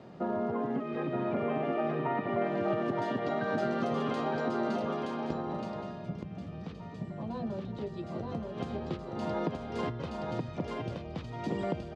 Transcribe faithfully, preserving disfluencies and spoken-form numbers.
好烂哦，就这几个，好烂哦，就这几个。